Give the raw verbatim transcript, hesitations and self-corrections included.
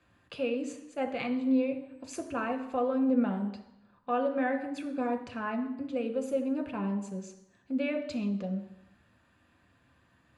"Case," said the engineer, "of supply following demand. All Americans required time and labor saving appliances, and they obtained them."